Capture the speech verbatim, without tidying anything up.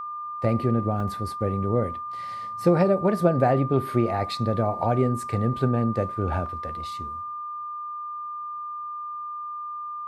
Thank you in advance for spreading the word. So Heather, what is one valuable free action that our audience can implement that will help with that issue?